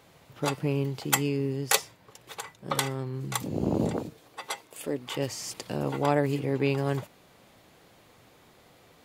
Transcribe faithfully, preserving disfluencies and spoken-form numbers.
propane to use um, for just a water heater being on